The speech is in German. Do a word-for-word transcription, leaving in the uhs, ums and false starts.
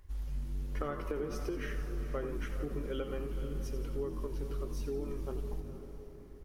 Charakteristisch bei den Spurenelementen sind hohe Konzentrationen an